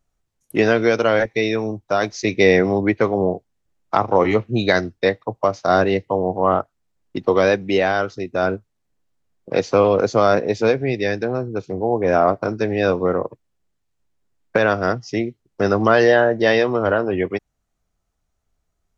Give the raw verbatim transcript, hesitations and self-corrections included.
Y eso que otra vez que he ido en un taxi que hemos visto como arroyos gigantescos pasar y es como, joa, y toca desviarse y tal. Eso, eso, eso definitivamente es una situación como que da bastante miedo, pero, pero ajá, sí, menos mal ya, ya ha ido mejorando. Yo